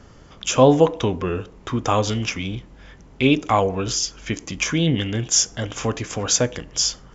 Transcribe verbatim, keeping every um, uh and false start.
twelve October two thousand three, eight hours fifty-three minutes and forty-four seconds.